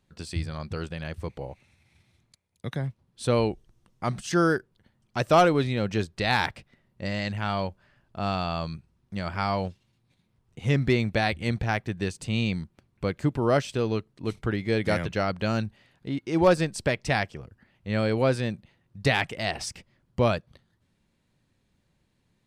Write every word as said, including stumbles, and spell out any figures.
the season on Thursday Night Football. Okay. So I'm sure I thought it was, you know, just Dak and how, um, you know, how him being back impacted this team. But Cooper Rush still looked looked pretty good, got yeah. the job done. It wasn't spectacular. You know, it wasn't Dak-esque, but